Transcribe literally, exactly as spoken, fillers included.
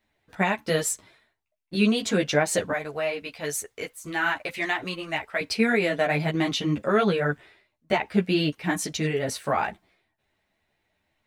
practice, you need to address it right away, because it's not, if you're not meeting that criteria that I had mentioned earlier, that could be constituted as fraud.